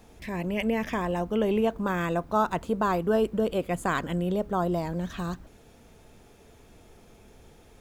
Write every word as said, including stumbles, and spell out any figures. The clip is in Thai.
ค่ะเนี่ยเนี่ยค่ะเราก็เลยเรียกมาแล้วก็อธิบายด้วยด้วยเอกสารอันนี้เรียบร้อยแล้วนะคะ